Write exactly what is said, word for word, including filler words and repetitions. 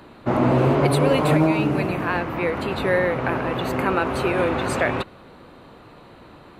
It's really triggering when you have your teacher uh, just come up to you and just start